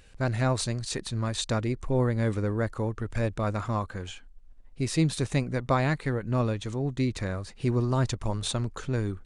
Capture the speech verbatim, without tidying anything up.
Van Helsing sits in my study poring over the record prepared by the Harkers. He seems to think that by accurate knowledge of all details he will light upon some clue.